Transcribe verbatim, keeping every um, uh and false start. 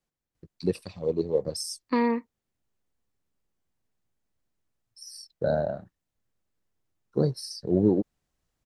بتلف حواليه هو بس. مم. ف كويس.